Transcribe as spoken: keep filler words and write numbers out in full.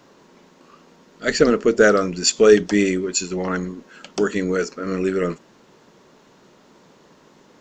Actually, I'm going to put that on display B, which is the one I'm working with. I'm going to leave it on